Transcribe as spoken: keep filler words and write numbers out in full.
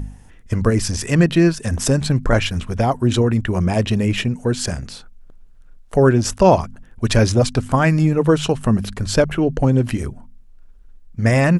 embraces images and sense impressions without resorting to imagination or sense. For it is thought which has thus defined the universal from its conceptual point of view. Man